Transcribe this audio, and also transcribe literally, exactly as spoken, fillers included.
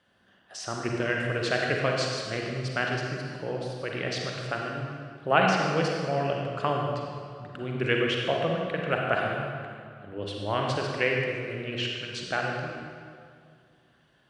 As some return for the sacrifices made in His Majesty's caused by the Esmond family, lies in Westmoreland County, between the rivers Potomac and Rappahannock, and was once as great as the English principality.